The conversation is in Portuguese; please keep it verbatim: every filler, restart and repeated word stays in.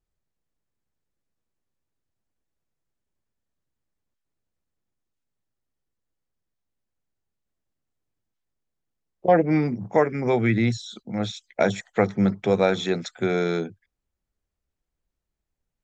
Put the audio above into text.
Recordo-me recordo-me de ouvir isso, mas acho que praticamente toda a gente que,